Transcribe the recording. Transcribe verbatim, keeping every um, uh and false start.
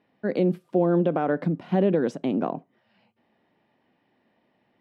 informed about our competitors' angle.